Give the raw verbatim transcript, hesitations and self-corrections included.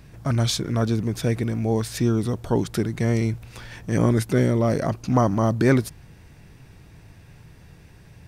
And I, should, and I just been taking a more serious approach to the game and understand, like, I, my, my ability